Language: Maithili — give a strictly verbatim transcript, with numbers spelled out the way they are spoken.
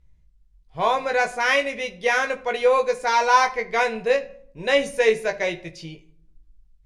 हम रसायन विज्ञान प्रयोगशालाक गंध नहि सहि सकैत छी।